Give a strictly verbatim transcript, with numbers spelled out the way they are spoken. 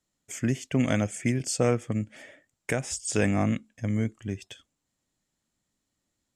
Verpflichtung einer Vielzahl von Gastsängern ermöglicht.